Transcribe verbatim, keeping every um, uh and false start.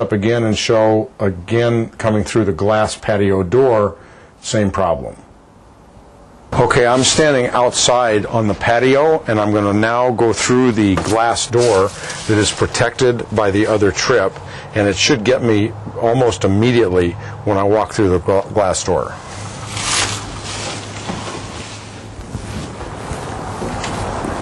up again and show, again, coming through the glass patio door, same problem. Okay, I'm standing outside on the patio, and I'm going to now go through the glass door that is protected by the other trip, and it should get me almost immediately when I walk through the glass door.